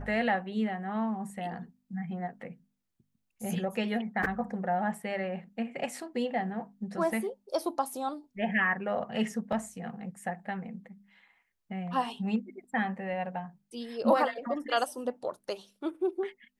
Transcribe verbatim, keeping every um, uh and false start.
de la vida, ¿no? O sea, Sí, imagínate, es sí, lo que ellos están acostumbrados a hacer, es, es, es su vida, ¿no? pues Entonces, sí, es su pasión. dejarlo es su pasión, exactamente. Eh, Ay, Muy interesante, de verdad. sí, Bueno, ojalá entonces, encontraras un deporte.